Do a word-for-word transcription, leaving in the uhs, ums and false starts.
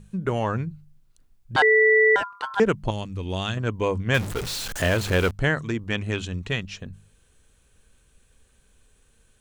Dorn hit upon the line above Memphis, as had apparently been his intention.